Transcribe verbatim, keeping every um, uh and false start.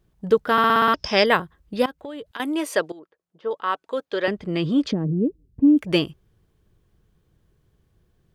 दुकान, थैला या कोई अन्य सबूत जो आपको तुरंत नहीं चाहिए, फेंक दें।